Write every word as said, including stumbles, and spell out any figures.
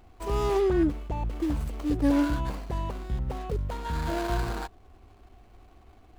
うんですけど。